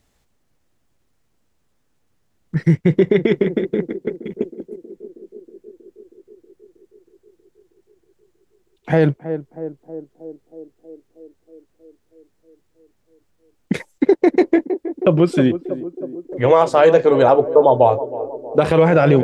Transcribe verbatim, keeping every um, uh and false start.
حلو. طب بص دي. جماعة صعيدة كانوا بيلعبوا كورة مع بعض. دخل واحد عليهم.